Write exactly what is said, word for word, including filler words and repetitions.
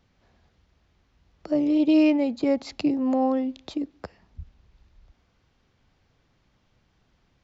балерины детский мультик